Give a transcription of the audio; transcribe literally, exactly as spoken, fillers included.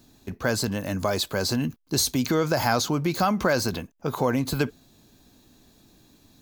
President and Vice President, the Speaker of the House would become President, according to the